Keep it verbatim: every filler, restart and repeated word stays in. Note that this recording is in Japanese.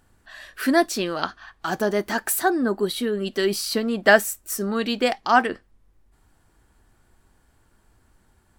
船賃は後でたくさんのご祝儀と一緒に出すつもりである。